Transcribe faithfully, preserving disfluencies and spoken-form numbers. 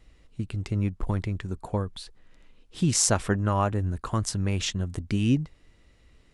he continued, pointing to the corpse. "He suffered not in the consummation of the deed."